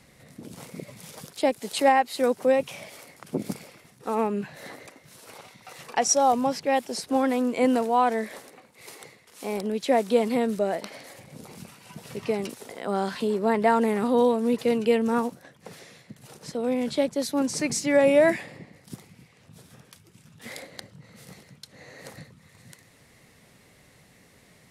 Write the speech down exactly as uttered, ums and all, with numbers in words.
check the traps real quick. Um, I saw a muskrat this morning in the water, and we tried getting him, but we couldn't. Well, he went down in a hole, and we couldn't get him out. So we're gonna check this one sixty right here.